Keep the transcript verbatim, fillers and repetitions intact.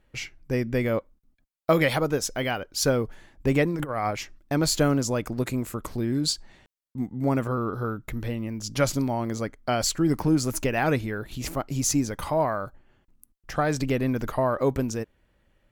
They they go, okay, how about this? I got it. So they get in the garage. Emma Stone is like looking for clues. One of her, her companions, Justin Long, is like, uh, screw the clues. Let's get out of here. He, he sees a car, tries to get into the car, opens it.